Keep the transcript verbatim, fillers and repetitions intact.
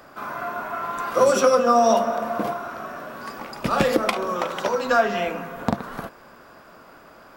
表彰状、内閣総理大臣。